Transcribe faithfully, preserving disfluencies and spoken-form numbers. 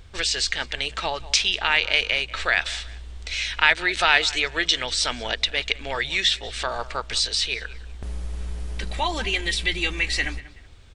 services company called T I A A C R E F. I've revised the original somewhat to make it more useful for our purposes here. The quality in this video makes it